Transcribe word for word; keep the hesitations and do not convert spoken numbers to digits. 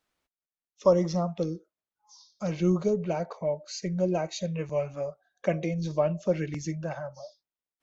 For example, a Ruger Blackhawk single-action revolver contains one for releasing the hammer.